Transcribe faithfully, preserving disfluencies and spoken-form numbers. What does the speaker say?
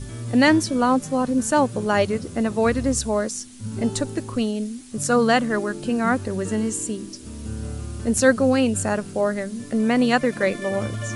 And then Sir Launcelot himself alighted and avoided his horse, and took the queen, and so led her where King Arthur was in his seat. And Sir Gawain sat afore him, and many other great lords.